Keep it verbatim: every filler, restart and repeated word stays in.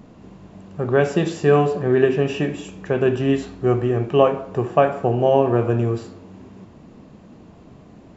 aggressive sales and relationship strategies will be employed to fight for more revenues